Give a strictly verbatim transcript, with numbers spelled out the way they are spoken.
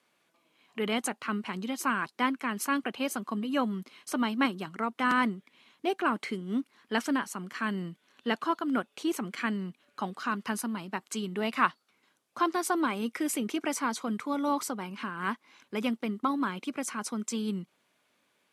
โดยได้จัดทำแผนยุทธศาสตร์ด้านการสร้างประเทศสังคมนิยมสมัยใหม่อย่างรอบด้านได้กล่าวถึงลักษณะสำคัญและข้อกำหนดที่สำคัญของความทันสมัยแบบจีนด้วยค่ะความทันสมัยคือสิ่งที่ประชาชนทั่วโลกแสวงหาและยังเป็นเป้าหมายที่ประชาชนจีน